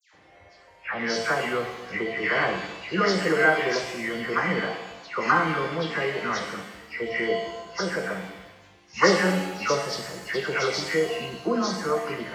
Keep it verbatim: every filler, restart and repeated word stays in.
Aniversario de este canal. Y lo voy a celebrar de la siguiente manera, tomando mucha idea. No, eso, este, exactamente. Besan y cosas así. Eso es lo que hice y uno se va a utilizar.